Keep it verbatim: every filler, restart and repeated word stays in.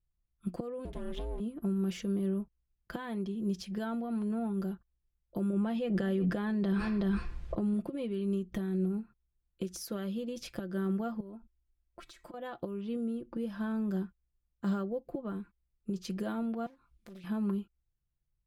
nk'orundi rurimi omu mashomero kandi nikigambwa munonga omu mahanga ga Uganda. Omu nkumi ibiri n'itaano Ekiswahili kikagambwaho kukikora orurimi rw'eihanga ahabw'okuba nikigambwa buri hamwe.